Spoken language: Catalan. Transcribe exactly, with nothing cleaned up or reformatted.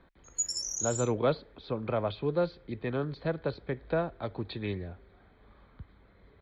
Les erugues són rabassudes i tenen cert aspecte a cotxinilla.